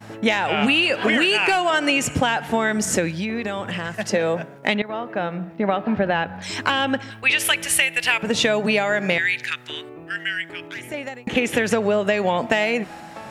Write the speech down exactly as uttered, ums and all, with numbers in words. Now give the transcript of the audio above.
Yeah, uh, we we not. go on these platforms so you don't have to. And you're welcome. You're welcome for that. Um, we just like to say at the top of the show, we are a married couple. We're a married couple. I say that in case there's a will they, won't they.